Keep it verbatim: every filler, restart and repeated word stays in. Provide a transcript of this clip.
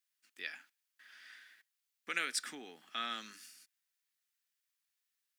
Yeah. But no, it's cool. Um,